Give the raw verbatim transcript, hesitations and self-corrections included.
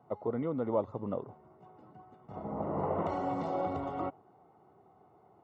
کورنۍ او نړیوال خبرونه اورو.